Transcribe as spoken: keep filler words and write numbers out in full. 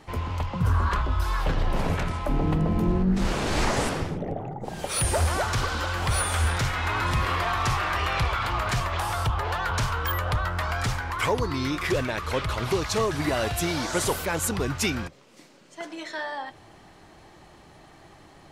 เพราะวันนี้คืออนาคตของ Virtual Reality ประสบการณ์เสมือนจริงสวัสดีค่ะ